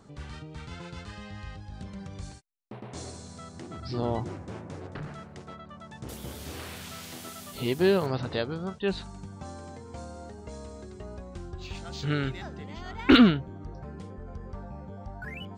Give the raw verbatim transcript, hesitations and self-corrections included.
So. Hebel, und was hat der bewirkt jetzt? Hm.